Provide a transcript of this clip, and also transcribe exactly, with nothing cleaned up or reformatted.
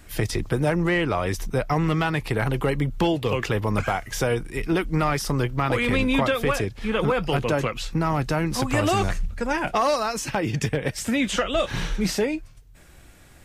fitted, but then realised that on the mannequin it had a great big bulldog Dog. clip on the back, so it looked nice on the mannequin. What do you mean you quite don't fitted. wear, you don't wear bulldog don't, clips? No, I don't. Oh yeah, look, that. look at that. Oh, that's how you do it. It's the new track. Look, you see.